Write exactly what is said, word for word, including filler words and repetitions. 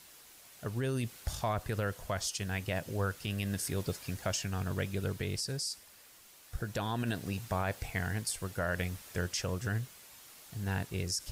a really popular question I get working in the field of concussion on a regular basis, predominantly by parents regarding their children, and that is,